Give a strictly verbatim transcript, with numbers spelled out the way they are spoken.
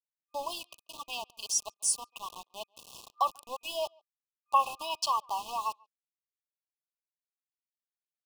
कोई भी हमें अभी इस वक्त सुन रहा है और वो भी पढ़ना चाहता है